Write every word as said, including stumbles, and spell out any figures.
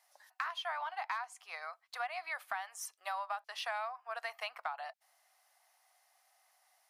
Asher, I wanted to ask you, do any of your friends know about the show? What do they think about it?